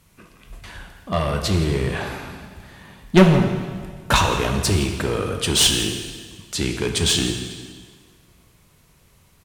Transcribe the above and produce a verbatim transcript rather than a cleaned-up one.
呃，这要考量这个就是这个就是